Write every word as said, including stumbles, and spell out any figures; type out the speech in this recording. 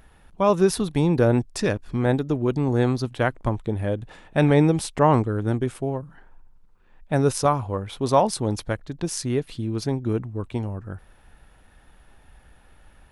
While this was being done, Tip mended the wooden limbs of Jack Pumpkinhead and made them stronger than before. And the Sawhorse was also inspected to see if he was in good working order.